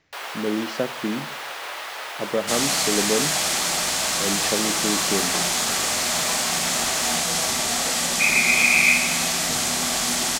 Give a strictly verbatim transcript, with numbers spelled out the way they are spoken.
Melissa Kwee, Abraham Solomon, and Chong Koo Kim.